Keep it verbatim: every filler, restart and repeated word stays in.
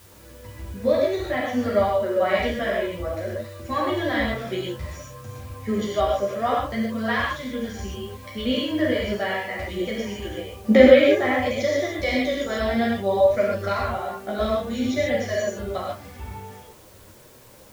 Vertical cracks in the rock were widened by rainwater, forming a line of waves. Huge blocks of rock then collapsed into the sea, leaving the Razorback that we can see today. The Razorback is just a ten to twelve minute walk from the car park along wheelchair accessible path.